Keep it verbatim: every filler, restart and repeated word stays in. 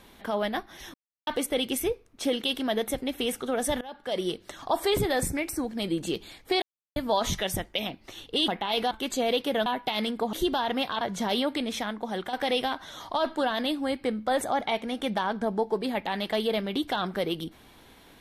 रखा हुआ है ना, आप इस तरीके से छिलके की मदद से अपने फेस को थोड़ा सा रब करिए और फिर से दस मिनट सूखने दीजिए, फिर वॉश कर सकते हैं। एक हटाएगा आपके चेहरे के रंग टैनिंग को, ही बार में आप झाइयों के निशान को हल्का करेगा और पुराने हुए पिंपल्स और एक्ने के दाग धब्बों को भी हटाने का ये रेमेडी काम करेगी।